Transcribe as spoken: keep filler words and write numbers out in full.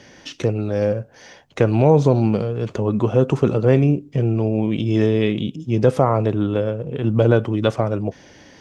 كان كان معظم توجهاته في الأغاني إنه ي- يدافع عن ال- البلد ويدافع عن المجتمع.